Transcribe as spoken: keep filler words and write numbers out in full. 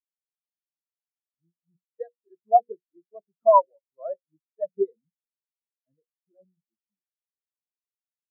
You, you step, it's like a, it's like a car wash, right? You step in, and it cleanses you.